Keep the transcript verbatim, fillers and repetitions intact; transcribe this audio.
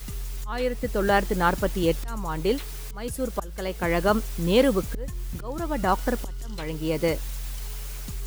ஆயிரத்தி தொள்ளாயிரத்தி நாற்பத்தி எட்டாம் ஆண்டில் மைசூர் பல்கலைக்கழகம் நேருவுக்கு கௌரவ டாக்டர் பட்டம் வழங்கியது.